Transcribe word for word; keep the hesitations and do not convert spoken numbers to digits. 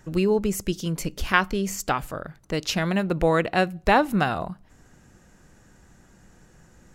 We will be speaking to Kathy Stauffer, the chairman of the board of BevMo.